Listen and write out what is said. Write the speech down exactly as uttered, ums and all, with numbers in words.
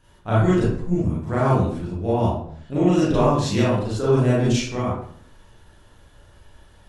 I heard the puma growling through the wall, and one of the dogs yelled as though it had been struck.